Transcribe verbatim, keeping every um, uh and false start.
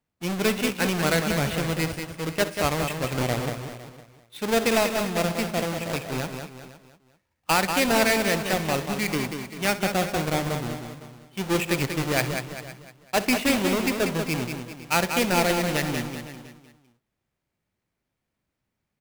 इंग्रजी आणि मराठी भाषेमध्ये थोडक्यात सारांश बघणार आहोत। सुरुवातीला आपण मराठी सारांश ऐकूया। आर के नारायण यांच्या मालगुडी डे या कथा संग्रहामधून ही गोष्ट घेतलेली आहे। अतिशय विनोदी पद्धतीने आर के नारायण यांनी